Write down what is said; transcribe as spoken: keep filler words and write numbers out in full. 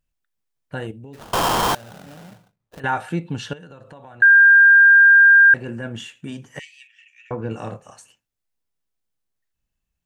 طيب بص، العفريت مش هيقدر طبعا. الراجل ده مش بإيد أي من وجه الأرض أصلا.